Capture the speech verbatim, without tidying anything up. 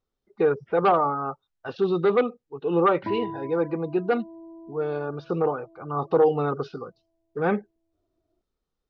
تتابع اسوس ديفل وتقول لي رايك فيه، هيعجبك جامد جدا. ومستني رايك، انا هضطر اقوم انا بس دلوقتي. تمام.